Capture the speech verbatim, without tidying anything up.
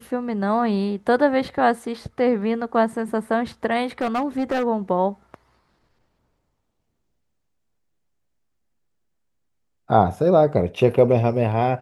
filme não, e toda vez que eu assisto termino com a sensação estranha de que eu não vi Dragon Ball. Ah, sei lá, cara. Tinha Kamehameha.